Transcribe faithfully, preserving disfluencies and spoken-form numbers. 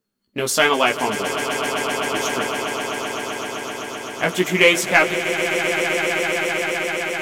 No sign of life on board. After two days, Captain...